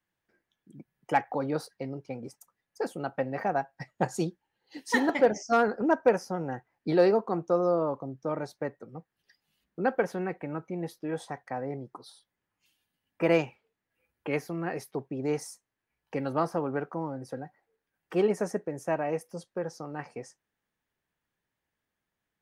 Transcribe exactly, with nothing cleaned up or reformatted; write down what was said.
tlacoyos en un tianguis. Eso es una pendejada, así. Si una persona, una persona, y lo digo con todo, con todo respeto, ¿no? Una persona que no tiene estudios académicos cree que es una estupidez que nos vamos a volver como Venezuela, ¿qué les hace pensar a estos personajes